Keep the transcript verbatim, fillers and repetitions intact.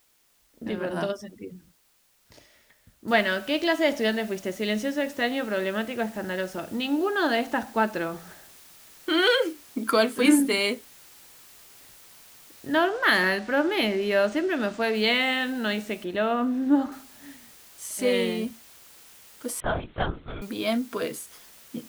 Es Tipo, en verdad. todo sentido. Bueno, ¿qué clase de estudiante fuiste? Silencioso, extraño, problemático, escandaloso. Ninguno de estas cuatro. Mm, ¿Cuál fuiste? Normal, promedio. Siempre me fue bien, no hice quilombo. Eh, Sí, pues a mí también, pues